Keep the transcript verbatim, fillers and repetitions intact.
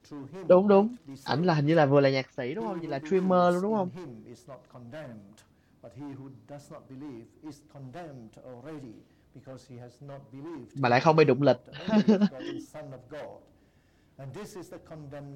Đúng đúng, ảnh là hình như là vừa là nhạc sĩ đúng không, như là streamer luôn đúng không? Mà lại không bị đụng lịch.